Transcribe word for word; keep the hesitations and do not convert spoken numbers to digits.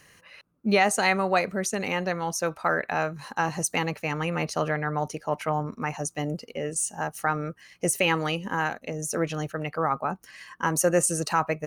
Yes, I am a white person, and I'm also part of a Hispanic family. My children are multicultural. My husband is uh, from his family uh, is originally from Nicaragua. Um, so this is a topic